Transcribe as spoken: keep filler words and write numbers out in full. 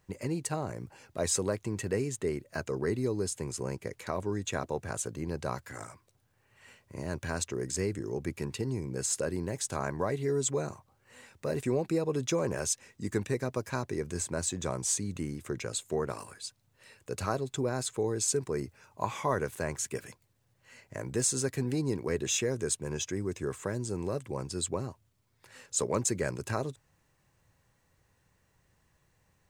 anytime by selecting today's date at the radio listings link at calvary chapel pasadena dot com. And Pastor Xavier will be continuing this study next time right here as well. But if you won't be able to join us, you can pick up a copy of this message on C D for just four dollars. The title to ask for is simply A Heart of Thanksgiving. And this is a convenient way to share this ministry with your friends and loved ones as well. So once again, the title